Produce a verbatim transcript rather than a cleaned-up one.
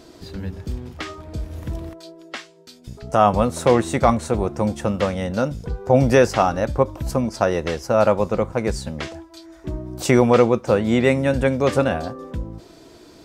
있습니다. 다음은 서울시 강서구 등촌동에 있는 동제사안의 법성사에 대해서 알아보도록 하겠습니다. 지금으로부터 이백 년 정도 전에